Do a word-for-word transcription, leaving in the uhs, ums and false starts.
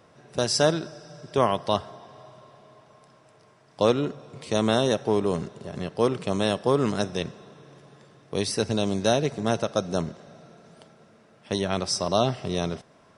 فسل تعطى. قل كما يقولون، يعني قل كما يقول المؤذن، ويستثنى من ذلك ما تقدم: حي على الصلاة، حي على الفلاح.